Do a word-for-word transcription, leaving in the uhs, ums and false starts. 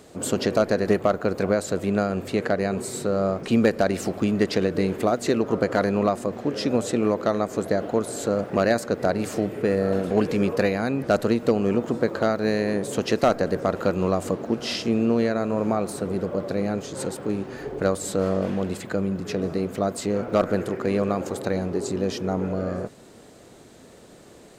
Societatea de parcări trebuia să vină în fiecare an să schimbe tariful cu indicele de inflație, lucru pe care nu l-a făcut și Consiliul Local n-a fost de acord să mărească tariful pe ultimii trei ani, datorită unui lucru pe care societatea de parcări nu l-a făcut și nu era normal să vii după trei ani și să spui vreau să modificăm indicele de inflație doar pentru că eu n-am fost trei ani de zile și n-am